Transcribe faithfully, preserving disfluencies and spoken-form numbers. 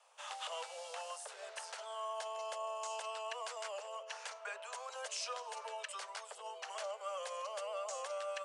حواست بدون شب و روزم همه